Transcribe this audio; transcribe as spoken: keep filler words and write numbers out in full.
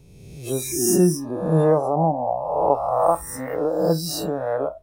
Je saisis les meilleurs moments pour partie additionnelle.